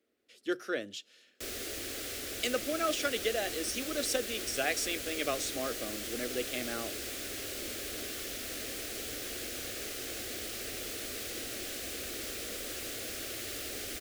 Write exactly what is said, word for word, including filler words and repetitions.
You're cringe. And the point I was trying to get at is he would have said the exact same thing about smartphones whenever they came out.